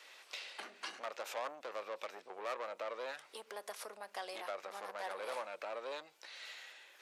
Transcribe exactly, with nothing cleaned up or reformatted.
Marta Font, per part del Partit Popular, bona tarda. I Plataforma Calera, I Plataforma bona tarda. Calera, bona tarda.